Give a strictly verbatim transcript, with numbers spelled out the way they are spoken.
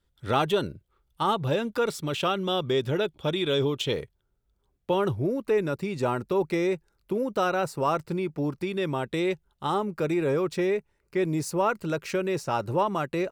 રાજન, આ ભયંકર સ્મશાનમાં બેધડક ફરી રહ્યો છે, પણ હું તે નથી જાણતો કે, તું તારા સ્વાર્થની પૂર્તિને માટે, આમ કરી રહ્યો છે, કે નિસ્વાર્થ લક્ષ્યને સાધવા માટે.